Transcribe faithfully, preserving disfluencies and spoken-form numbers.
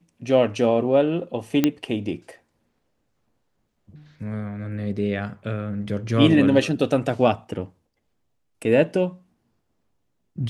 George Orwell o Philip K. Dick? No, non ne ho idea. Uh, George Orwell. millenovecentottantaquattro. Che hai detto?